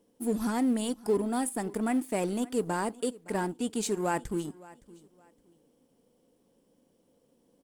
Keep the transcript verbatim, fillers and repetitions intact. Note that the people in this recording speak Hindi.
वुहान में कोरोना संक्रमण फैलने के बाद एक क्रांति की शुरुआत हुई।